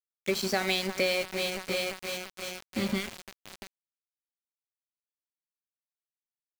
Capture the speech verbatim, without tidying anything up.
precisamente. Mm-hmm.